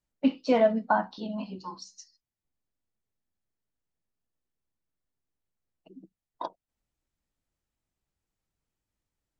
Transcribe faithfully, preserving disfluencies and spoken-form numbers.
Picture अभी बाकी है मेरी दोस्त।